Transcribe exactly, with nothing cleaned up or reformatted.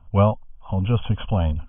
Well, I'll just explain.